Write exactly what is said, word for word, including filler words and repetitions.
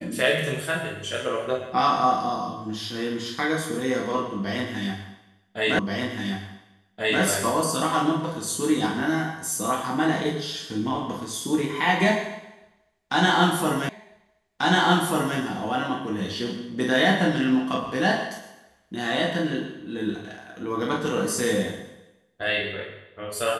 في علبة المخلل، مش علبة لوحدها. اه اه اه اه مش هي مش حاجة سورية برضو بعينها يعني. ايوه بعينها يعني. ايوه بس ايوه. فهو الصراحة المطبخ السوري يعني أنا الصراحة ما لقيتش في المطبخ السوري حاجة أنا أنفر منها. أنا أنفر منها أو أنا ما أكلهاش بداية من المقبلات نهاية لل- لل- للوجبات الرئيسية. ايوه ايوه. هو بصراحة